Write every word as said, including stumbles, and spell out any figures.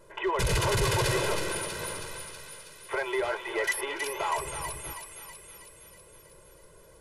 Secured. Hold your position. Friendly R C X D inbound.